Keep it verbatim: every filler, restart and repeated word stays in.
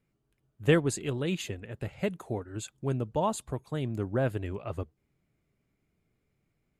There was elation at the headquarters when the boss proclaimed the revenue of a